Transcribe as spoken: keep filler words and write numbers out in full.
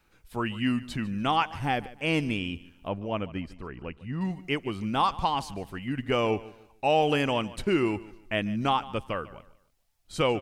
for you to not have any of one of these three. Like you, it was not possible for you to go all in on two and not the third one. So